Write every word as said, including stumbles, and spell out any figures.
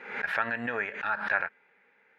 fangen noi atara